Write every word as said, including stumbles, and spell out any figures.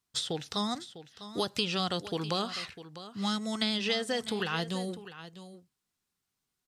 السلطان وتجارة البحر ومناجزة العدو.